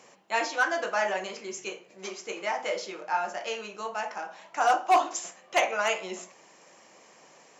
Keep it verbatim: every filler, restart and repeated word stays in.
Yeah, she wanted to buy Laneige lipstick, lipstick. Then after that she, I was like, hey, we go buy Colour Pop's tagline is